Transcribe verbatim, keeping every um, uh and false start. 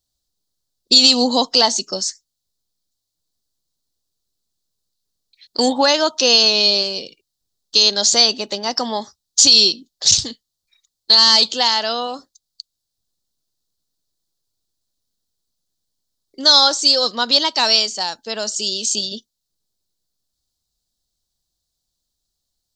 Y dibujos clásicos. Un juego que, que no sé, que tenga como, sí. Ay, claro. No, sí, o más bien la cabeza, pero sí, sí.